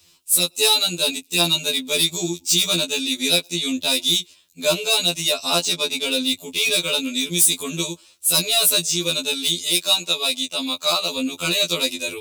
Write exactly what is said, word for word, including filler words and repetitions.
ಸತ್ಯಾನಂದ ನಿತ್ಯಾನಂದರಿಬ್ಬರಿಗೂ ಜೀವನದಲ್ಲಿ ವಿರಕ್ತಿಯುಂಟಾಗಿ ಗಂಗಾ ನದಿಯ ಆಚೆ ಬದಿಗಳಲ್ಲಿ ಕುಟೀರಗಳನ್ನು ನಿರ್ಮಿಸಿಕೊಂಡು ಸನ್ಯಾಸ ಜೀವನದಲ್ಲಿ ಏಕಾಂತವಾಗಿ ತಮ್ಮ ಕಾಲವನ್ನು ಕಳೆಯತೊಡಗಿದರು.